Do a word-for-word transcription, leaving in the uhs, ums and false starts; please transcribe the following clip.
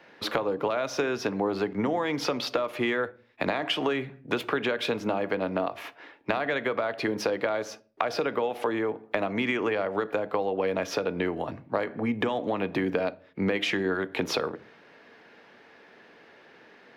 color glasses and was ignoring some stuff here. And actually, this projection's not even enough. Now I got to go back to you and say, guys, I set a goal for you, and immediately I rip that goal away and I set a new one, right? We don't want to do that. Make sure you're conservative.